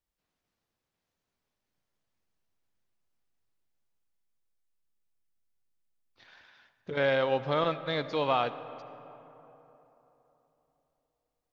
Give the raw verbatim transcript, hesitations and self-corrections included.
对，我朋友那个做法